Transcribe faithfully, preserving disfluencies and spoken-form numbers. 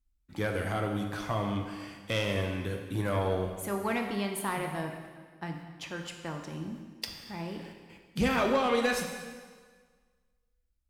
together? How do we come and, you know... So it wouldn't be inside of a, a church building, right? Yeah, well, I mean, that's...